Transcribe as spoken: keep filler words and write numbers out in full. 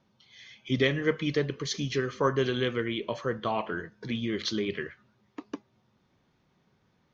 He then repeated the procedure for the delivery of her daughter three years later.